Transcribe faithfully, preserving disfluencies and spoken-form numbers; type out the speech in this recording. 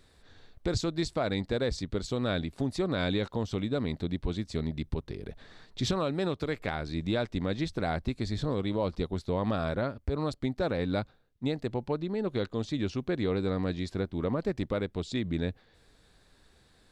per soddisfare interessi personali funzionali al consolidamento di posizioni di potere. Ci sono almeno tre casi di alti magistrati che si sono rivolti a questo Amara per una spintarella niente po' di meno che al Consiglio Superiore della Magistratura. Ma a te ti pare possibile?